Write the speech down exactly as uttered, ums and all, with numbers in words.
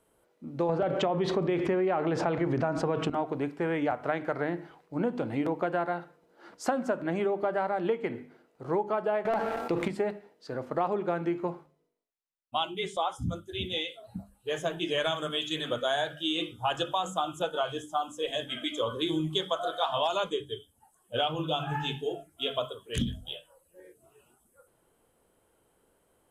दो हज़ार चौबीस को देखते हुए या अगले साल के विधानसभा चुनाव को देखते हुए यात्राएं कर रहे हैं, उन्हें तो नहीं रोका जा रहा, संसद नहीं रोका जा रहा, लेकिन रोका जाएगा तो किसे? सिर्फ राहुल गांधी को। माननीय स्वास्थ्य मंत्री ने, जैसा कि जयराम रमेश जी ने बताया, कि एक भाजपा सांसद राजस्थान से हैं बीपी चौधरी, उनके पत्र का हवाला देते हुए राहुल गांधी जी को यह पत्र प्रेषित किया।